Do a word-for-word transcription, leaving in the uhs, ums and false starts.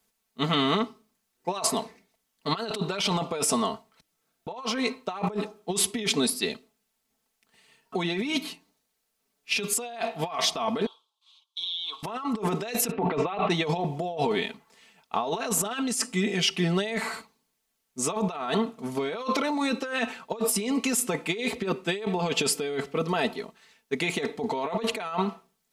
Угу. Класно. У мене тут дещо написано. Божий табель успішності. Уявіть, що це ваш табель, і вам доведеться показати його Богові. Але замість шкільних завдань ви отримуєте оцінки з таких п'яти благочестивих предметів. Таких як покора батькам,